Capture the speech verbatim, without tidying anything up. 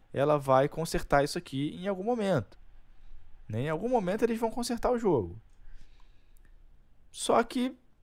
ela vai consertar isso aqui em algum momento. Em algum momento eles vão consertar o jogo. Só que